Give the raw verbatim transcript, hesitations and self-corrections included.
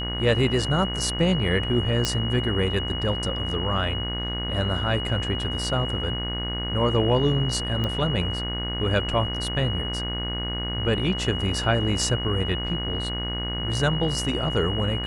Yet it is not the Spaniard who has invigorated the delta of the Rhine and the high country to the south of it, nor the Walloons and the Flemings who have taught the Spaniards, but each of these highly separated peoples resembles the other when it